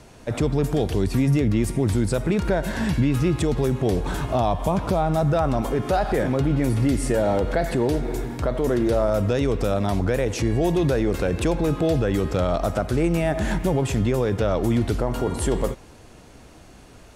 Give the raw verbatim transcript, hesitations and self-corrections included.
Теплый пол, то есть везде, где используется плитка, везде теплый пол. А пока на данном этапе мы видим здесь а, котел, который а, дает а, нам горячую воду, дает а, теплый пол, дает а, отопление. Ну, в общем, делает а, уют и комфорт. Все.